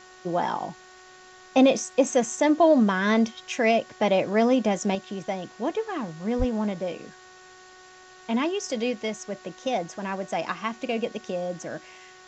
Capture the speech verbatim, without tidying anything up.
well. And it's it's a simple mind trick, but it really does make you think, "What do I really wanna do?" And I used to do this with the kids when I would say, "I have to go get the kids," or